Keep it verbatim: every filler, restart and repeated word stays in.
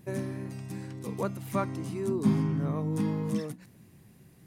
But what the fuck do you know?